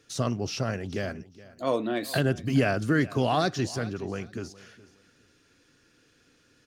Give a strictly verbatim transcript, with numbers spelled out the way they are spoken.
sun will shine again. Oh, nice. And it's, yeah, it's very cool. I'll actually send you the link because